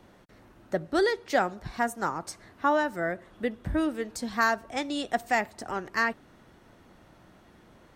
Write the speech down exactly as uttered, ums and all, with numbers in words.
The bullet jump has not, however, been proven to have any effect on accuracy.